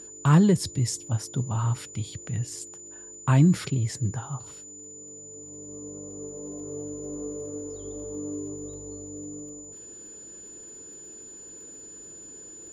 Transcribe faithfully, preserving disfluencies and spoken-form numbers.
alles bist, was du wahrhaftig bist, einfließen darf.